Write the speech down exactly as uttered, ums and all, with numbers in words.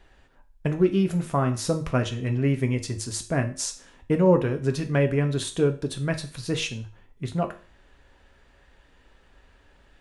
And we even find some pleasure in leaving it in suspense, in order that it may be understood that a metaphysician is not